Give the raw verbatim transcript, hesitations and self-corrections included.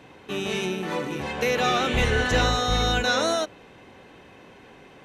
तेरा मिल जाना